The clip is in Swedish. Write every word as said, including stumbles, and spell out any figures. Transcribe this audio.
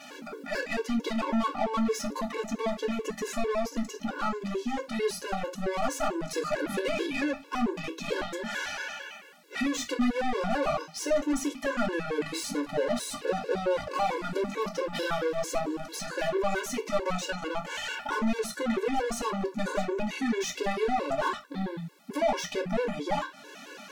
Jag, jag tänker om man, om man liksom kopplar tillbaka lite till förra avsnittet med andlighet och just det att vara sann mot sig själv, för det är ju andlighet. Hur ska man göra då? Säg att man sitter här nu och lyssnar på oss och, och ja, men de pratar om att vara sann mot sig själv och här sitter jag bara och känner att ja, men jag skulle vilja vara sann mot mig själv, men hur ska jag göra? Mm. Var ska jag börja?